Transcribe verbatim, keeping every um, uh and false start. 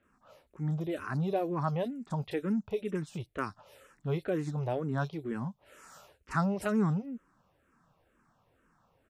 국민들이 아니라고 하면 정책은 폐기될 수 있다. 여기까지 지금 나온 이야기고요. 장상윤